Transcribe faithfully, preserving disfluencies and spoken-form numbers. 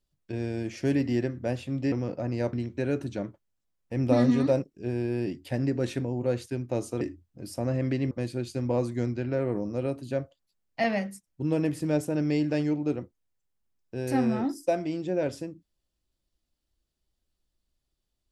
Ee, şöyle diyelim, ben şimdi ama hani yap linkleri atacağım. Hem Hı daha hı. önceden e, kendi başıma uğraştığım tasarım sana, hem benim yapmaya çalıştığım bazı gönderiler var, onları atacağım. Evet. Bunların hepsini ben sana mailden yollarım. Ee, Tamam. sen bir incelersin.